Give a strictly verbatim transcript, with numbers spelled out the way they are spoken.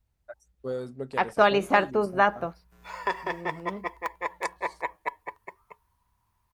Puedes desbloquear esa cuenta Actualizar y tus usarla. datos. Ujú.